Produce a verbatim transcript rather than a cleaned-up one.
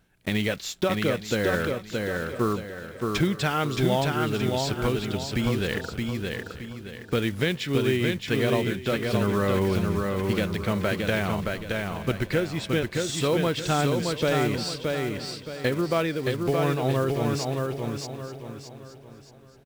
And he got stuck he up got there, stuck up there for, for two times two longer times than he was supposed to be there. Be there. But eventually, but eventually they got all their ducks in a row, and a row. He got to come back down. Come back down. But because he spent because so spent much time so in space, space, everybody that was born on Earth on this